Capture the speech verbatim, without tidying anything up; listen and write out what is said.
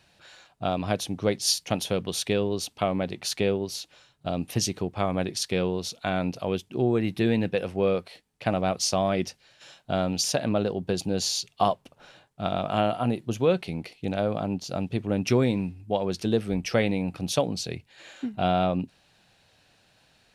Um, I had some great transferable skills, paramedic skills, um, physical paramedic skills, and I was already doing a bit of work kind of outside, um, setting my little business up, uh, and it was working, you know, and, and people were enjoying what I was delivering, training and consultancy. Mm-hmm. Um,